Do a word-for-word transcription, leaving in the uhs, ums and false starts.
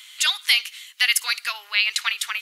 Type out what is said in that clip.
Don't think that it's going to go away in twenty twenty.